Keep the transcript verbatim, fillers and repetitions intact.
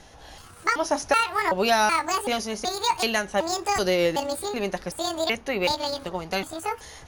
Vamos a estar, bueno, voy a hacer el lanzamiento del misil mientras que estoy en directo y veis leyendo comentarios y eso.